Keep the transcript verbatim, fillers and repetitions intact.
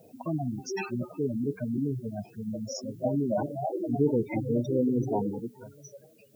ko nanjye nakuye muri kaminuza ya Pennsylvania muri Leta Zunze Ubumwe za Amerika